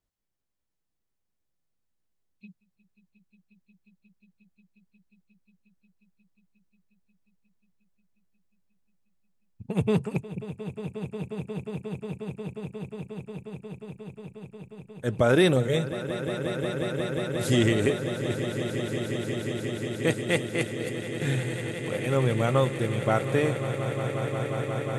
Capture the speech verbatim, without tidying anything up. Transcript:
El padrino, ¿qué? Bueno, mi hermano, de mi parte.